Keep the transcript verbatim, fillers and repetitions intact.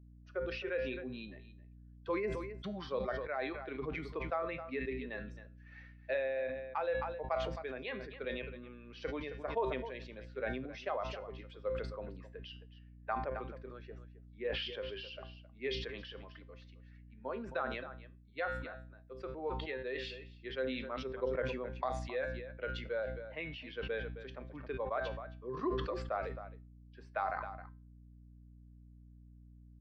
na przykład do średniej unijnej. To jest dużo dla kraju, który wychodził z totalnej biedy i nędzy. E, ale, ale popatrzmy sobie na Niemcy, które nie, szczególnie zachodnią część Niemiec, która nie musiała przechodzić przez okres komunistyczny. Tam ta produktywność jest jeszcze wyższa, jeszcze większe możliwości. I moim zdaniem, jasne, to co było kiedyś, jeżeli masz do tego prawdziwą pasję, prawdziwe chęci, żeby coś tam kultywować, rób to, stary czy stara.